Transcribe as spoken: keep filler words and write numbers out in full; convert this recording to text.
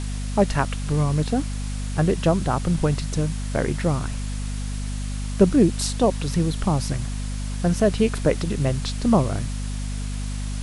I tapped the barometer, and it jumped up and pointed to very dry. The boot stopped as he was passing, and said he expected it meant tomorrow.